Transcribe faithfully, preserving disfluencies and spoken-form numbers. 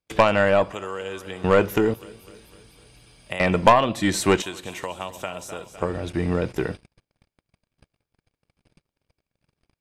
binary output array is being read through, and the bottom two switches control how fast that program is being read through.